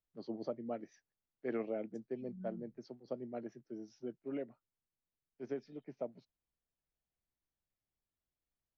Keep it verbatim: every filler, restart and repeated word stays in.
no somos animales, pero realmente mm. mentalmente somos animales, entonces ese es el problema. Entonces eso es lo que estamos